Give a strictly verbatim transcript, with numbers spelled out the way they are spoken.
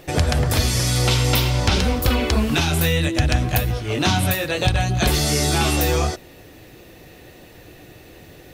Na sai da gadan karke, na sai da gadan karke, na sayo